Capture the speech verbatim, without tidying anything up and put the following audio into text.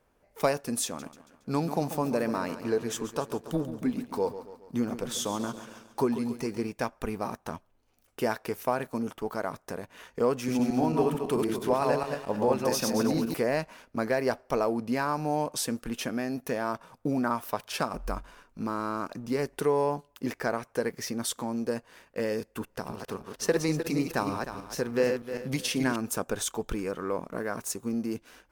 Fai attenzione, non confondere mai il risultato pubblico di una persona con l'integrità privata, che ha a che fare con il tuo carattere. E oggi in un mondo tutto virtuale a volte siamo lì che magari applaudiamo semplicemente a una facciata, ma dietro il carattere che si nasconde è tutt'altro. Serve intimità, serve vicinanza per scoprirlo, ragazzi, quindi